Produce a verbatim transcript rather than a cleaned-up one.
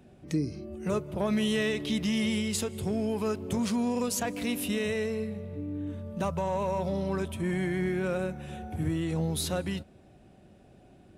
Le premier qui dit se trouve toujours sacrifié. D'abord on le tue, puis on s'habitue.